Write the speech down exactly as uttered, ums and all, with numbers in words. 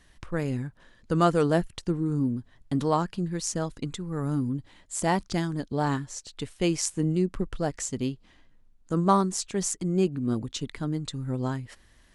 prayer, the mother left the room and, locking herself into her own, sat down at last to face the new perplexity, the monstrous enigma which had come into her life.